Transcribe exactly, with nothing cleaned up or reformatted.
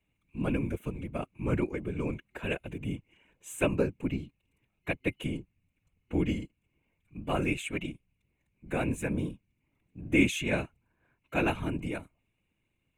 ꯃꯅꯨꯡꯗ ꯐꯪꯂꯤꯕ ꯃꯔꯨꯑꯣꯏꯕ ꯂꯣꯟ ꯈꯔ ꯑꯗꯨꯗꯤ ꯁꯝꯕꯜꯄꯨꯔꯤ, ꯀꯠꯇꯛꯀꯤ, ꯄꯨꯔꯤ, ꯕꯥꯂꯦꯁ꯭ꯋꯔꯤ, ꯒꯟꯖꯥꯃꯤ, ꯗꯦꯁꯤꯌꯥ, ꯀꯂꯥꯍꯟꯗꯤꯌꯥ꯫